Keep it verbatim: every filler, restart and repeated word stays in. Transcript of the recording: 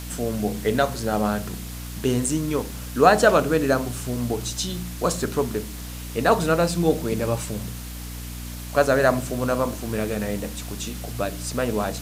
fumbo ennaku zino abantu benzi nnyo. Lwaki abantu bendera mu fumbo? Kiki? What's the problem? Ennaku zino atasinga okwenda bafumbo. Kaza bera mufumbo nava mufumira gana enda kikuki kubali. Simanyi lwaki.